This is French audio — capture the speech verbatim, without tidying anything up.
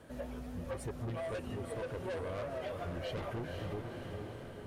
dix-sept mille quatre cent quatre-vingts le château d'eau.